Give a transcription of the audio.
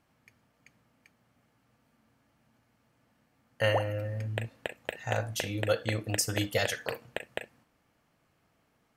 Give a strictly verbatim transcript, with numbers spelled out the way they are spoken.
and have G let you into the gadget room.